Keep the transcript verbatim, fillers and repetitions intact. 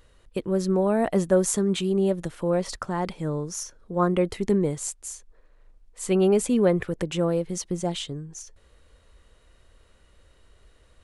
It was more as though some genie of the forest-clad hills wandered through the mists, singing as he went with the joy of his possessions.